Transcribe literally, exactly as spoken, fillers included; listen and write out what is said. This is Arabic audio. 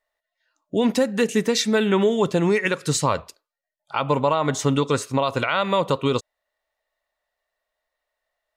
وامتدت لتشمل نمو وتنويع الاقتصاد عبر برامج صندوق الاستثمارات العامة وتطوير